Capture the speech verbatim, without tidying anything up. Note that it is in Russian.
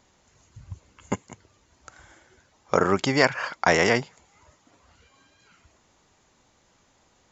руки вверх, ай яй яй